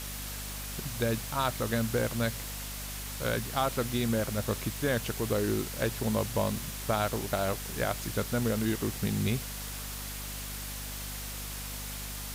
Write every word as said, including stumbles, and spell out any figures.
de egy átlag embernek, egy átlag gamernek, aki tényleg csak odaül egy hónapban pár órát játszik, tehát nem olyan őrült, mint mi,